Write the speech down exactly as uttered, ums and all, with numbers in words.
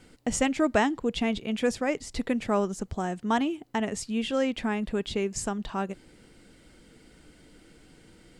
A central bank will change interest rates to control the supply of money, and it's usually trying to achieve some target.